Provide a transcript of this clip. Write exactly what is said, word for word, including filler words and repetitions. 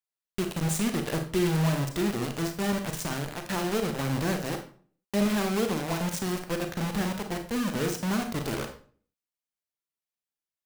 He conceited of doing one's duty is then a sign of how little one does it, and how little one sees what a contemptible thing it is not to do it.